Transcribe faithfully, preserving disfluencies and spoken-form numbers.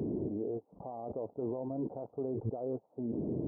is part of the Roman Catholic Diocese